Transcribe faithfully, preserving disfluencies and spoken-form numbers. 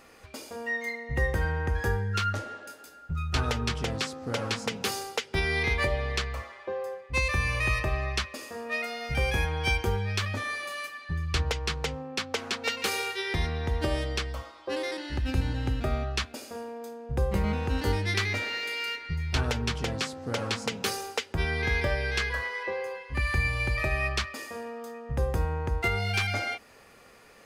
I'm just browsing. I'm just browsing.